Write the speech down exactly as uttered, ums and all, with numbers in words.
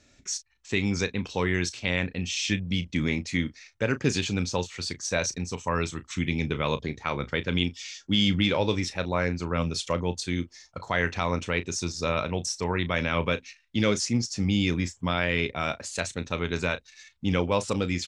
things that employers can and should be doing to better position themselves for success insofar as recruiting and developing talent, right? I mean, we read all of these headlines around the struggle to acquire talent, right? This is uh, an old story by now, but, you know, it seems to me, at least my uh, assessment of it is that, you know, while some of these